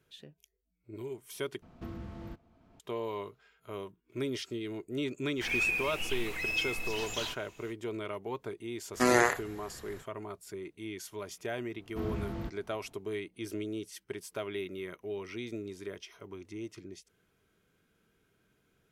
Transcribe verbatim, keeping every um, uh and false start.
Ну, все-таки, что э, нынешней, не, нынешней ситуации предшествовала большая проведенная работа и со средствами массовой информации, и с властями региона для того, чтобы изменить представление о жизни незрячих, об их деятельности.